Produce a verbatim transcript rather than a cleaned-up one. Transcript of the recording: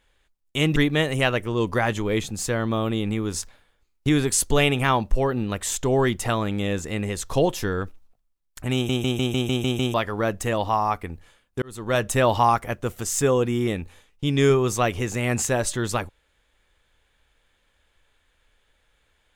in treatment. He had like a little graduation ceremony, and he was he was explaining how important like storytelling is in his culture. And he, he, he like a red-tailed hawk, and there was a red-tailed hawk at the facility, and he knew it was like his ancestors like